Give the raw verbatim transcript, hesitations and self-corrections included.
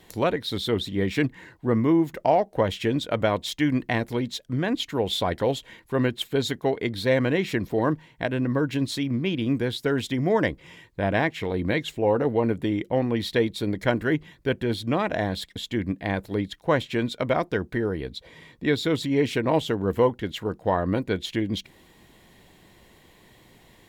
Athletics Association removed all questions about student-athletes' menstrual cycles from its physical examination form at an emergency meeting this Thursday morning. That actually makes Florida one of the only states in the country that does not ask student-athletes questions about their periods. The association also revoked its requirement that students